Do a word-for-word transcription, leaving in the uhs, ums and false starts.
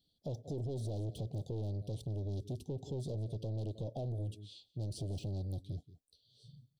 akkor hozzájuthatnak olyan technológiai titkokhoz, amiket Amerika amúgy nem szívesen ad neki.